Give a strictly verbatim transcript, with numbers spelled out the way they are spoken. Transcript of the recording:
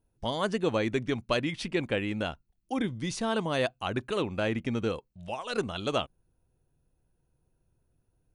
പാചക വൈദഗ്ധ്യം പരീക്ഷിക്കാൻ കഴിയുന്ന ഒരു വിശാലമായ അടുക്കള ഉണ്ടായിരിക്കുന്നത് വളരെ നല്ലതാണ്.